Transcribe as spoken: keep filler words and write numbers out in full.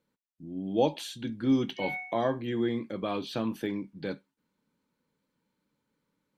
What's the good of arguing about something that